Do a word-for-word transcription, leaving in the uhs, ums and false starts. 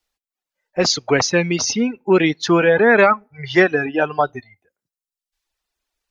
Aseggas-a Messi ur yetturar ara mgal Real Madrid.